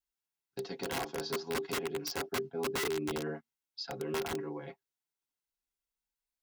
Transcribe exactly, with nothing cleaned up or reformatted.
The ticket office is located in separate building near Southern Underway.